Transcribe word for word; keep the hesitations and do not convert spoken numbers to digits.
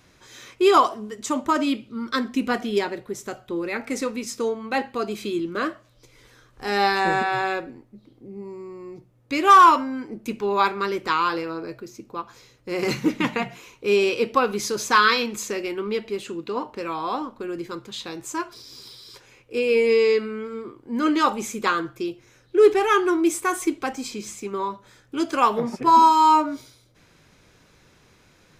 Io ho un po' di antipatia per quest'attore, anche se ho visto un bel po' di film, eh, mh, però mh, tipo Arma Letale, vabbè, questi qua, eh, e, e poi ho visto Science, che non mi è piaciuto, però quello di fantascienza, e mh, non ne ho visti tanti. Lui però non mi sta simpaticissimo, lo trovo un po'...